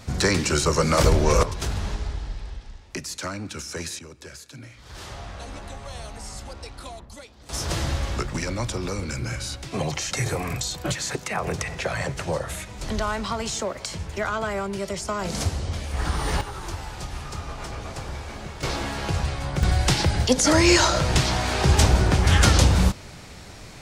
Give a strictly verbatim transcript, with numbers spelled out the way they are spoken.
Dangers of another world. It's time to face your destiny. Now look around, this is what they call greatness. But we are not alone in this. Mulch Diggum's just a talented giant dwarf. And I'm Holly Short, your ally on the other side. It's real.